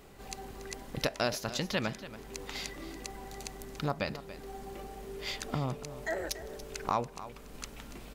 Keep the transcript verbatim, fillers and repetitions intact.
Uite, ăsta ce-mi trebuie? La bed. Ah. Au.